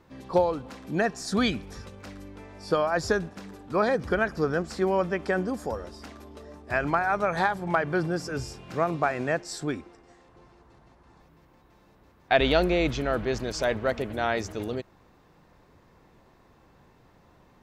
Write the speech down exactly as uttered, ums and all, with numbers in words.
called NetSuite. So I said, go ahead, connect with them, see what they can do for us. And my other half of my business is run by NetSuite. At a young age in our business, I'd recognized the limit